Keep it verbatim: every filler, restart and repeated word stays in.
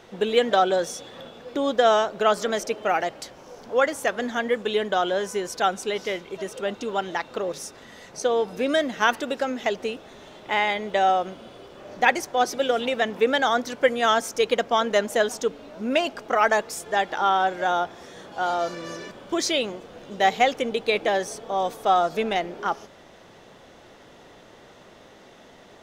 billion dollars to the gross domestic product. What is seven hundred billion dollars is translated, it is twenty-one lakh crores. So women have to become healthy, and um, that is possible only when women entrepreneurs take it upon themselves to make products that are uh, um, pushing the health indicators of uh, women up.